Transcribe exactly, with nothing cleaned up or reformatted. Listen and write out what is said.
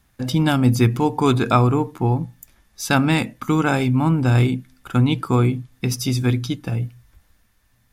Latina mezepoko de Eŭropo, same pluraj mondaj kronikoj estis verkitaj.